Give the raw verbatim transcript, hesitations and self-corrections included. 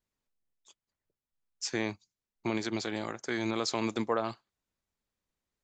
Sí, buenísima serie. Ahora estoy viendo la segunda temporada.